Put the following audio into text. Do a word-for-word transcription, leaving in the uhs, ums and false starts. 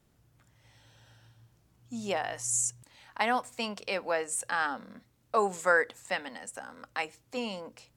Yes. I don't think it was um, overt feminism. I think